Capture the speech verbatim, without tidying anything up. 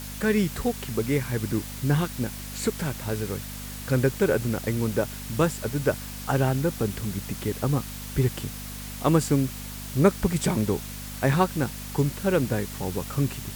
ꯀꯔꯤ ꯊꯣꯛꯈꯤꯕꯒꯦ ꯍꯥꯏꯕꯗꯨ ꯅꯍꯥꯛꯅ ꯁꯨꯛꯊꯥ ꯊꯥꯖꯔꯣꯏ꯫ ꯀꯟꯗꯛꯇꯔ ꯑꯗꯨꯅ ꯑꯩꯉꯣꯟꯗ ꯕꯁ ꯑꯗꯨꯗ ꯑꯔꯥꯟꯕ ꯄꯟꯊꯨꯡꯒꯤ ꯇꯤꯀꯦꯠ ꯑꯃ ꯄꯤꯔꯛꯈꯤ, ꯑꯃꯁꯨꯡ ꯉꯛꯄꯒꯤ ꯆꯥꯡꯗꯣ ꯑꯩꯍꯥꯛꯅ ꯀꯨꯝꯊꯔꯝꯗꯥꯏ ꯐꯥꯎꯕ ꯈꯪꯈꯤꯗꯦ!